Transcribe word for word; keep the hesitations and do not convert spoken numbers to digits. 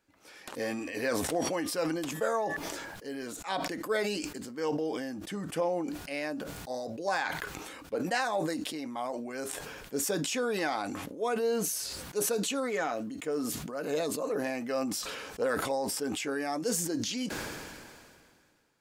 And it has a four point seven inch barrel. It is optic ready. It's available in two-tone and all black. But now they came out with the Centurion. What is the Centurion? Because Brett has other handguns that are called Centurion. This is a G